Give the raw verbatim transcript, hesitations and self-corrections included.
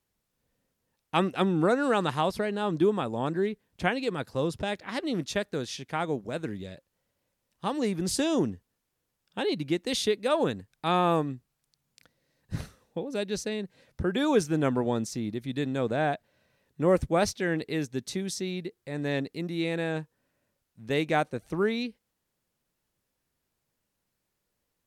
I'm I'm running around the house right now. I'm doing my laundry, trying to get my clothes packed. I haven't even checked the Chicago weather yet. I'm leaving soon. I need to get this shit going. Um, what was I just saying? Purdue is the number one seed, if you didn't know that. Northwestern is the two seed, and then Indiana, they got the three.